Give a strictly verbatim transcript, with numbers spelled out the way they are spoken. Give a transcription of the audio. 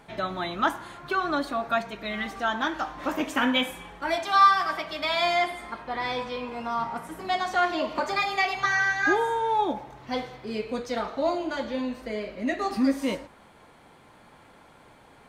と思います。今日の紹介してくれる人はなんと小関さんです。こんにちは、小関です。アップライジングのおすすめの商品、こちらになります。おはい、えー、こちら本田純正 N ボックス。